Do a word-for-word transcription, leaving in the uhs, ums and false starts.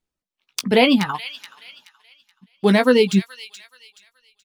But anyhow, whenever they do